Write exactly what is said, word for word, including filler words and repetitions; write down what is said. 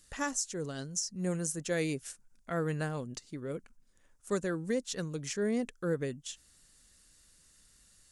Pasture lands, known as the Jaif, are renowned, he wrote, for their rich and luxuriant herbage.